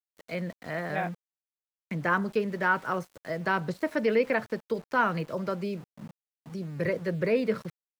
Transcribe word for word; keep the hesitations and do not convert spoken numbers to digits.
En, uh, ja. en daar moet je inderdaad, als, uh, daar beseffen die leerkrachten totaal niet. Omdat die, die bre- dat brede gevoel